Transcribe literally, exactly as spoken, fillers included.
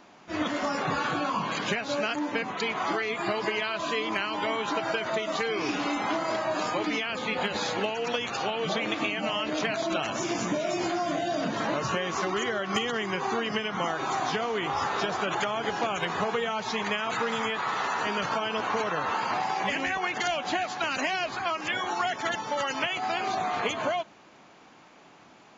Chestnut fifty-three, Kobayashi now goes to fifty-two. Kobayashi just slowly closing in on Chestnut. Okay, so we are nearing the three-minute mark. Joey just a dog above, and Kobayashi now bringing it in the final quarter. And there we go. Chestnut has a new record for Nathans. He broke